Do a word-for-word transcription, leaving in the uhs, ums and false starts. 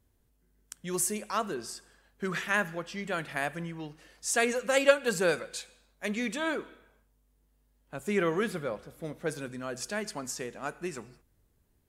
You will see others who have what you don't have, and you will say that they don't deserve it, and you do. Uh, Theodore Roosevelt, a former president of the United States, once said, uh, these are